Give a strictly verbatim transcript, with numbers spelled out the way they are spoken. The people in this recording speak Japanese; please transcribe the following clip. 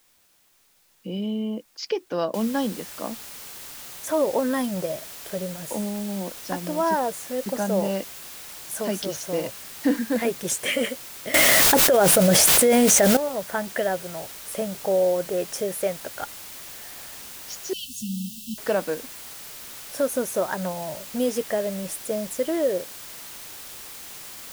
ええ、チケットはオンラインですか？そう、オンラインで取ります。おお、じゃああともう、じは、それ時こそ間でそう待そうそう、機して。待機してあとはその出演者のファンクラブの選考で抽選とか。出演者のクラブ。そうそうそう、あの、ミュージカルに出演する